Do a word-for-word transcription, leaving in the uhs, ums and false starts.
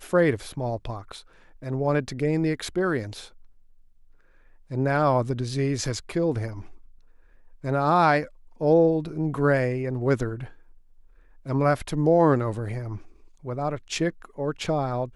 afraid of smallpox, and wanted to gain the experience. And now the disease has killed him, and I, old and gray and withered, am left to mourn over him, without a chick or child